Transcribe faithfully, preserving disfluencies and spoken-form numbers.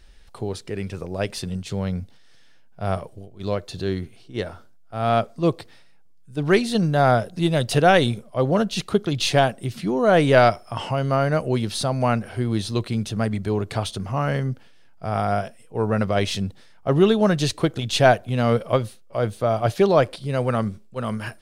of course, getting to the lakes and enjoying uh, what we like to do here. Uh, look, the reason, uh, you know, today I want to just quickly chat. If you're a, uh, a homeowner or you've someone who is looking to maybe build a custom home uh, or a renovation, I really want to just quickly chat. You know, I've, I've, uh, I feel like, you know, when I'm, when I'm